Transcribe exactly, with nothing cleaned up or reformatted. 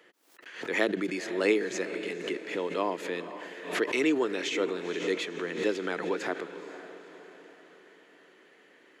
There had to be these layers that began to get peeled off. And for anyone that's struggling with addiction, Brent, it doesn't matter what type of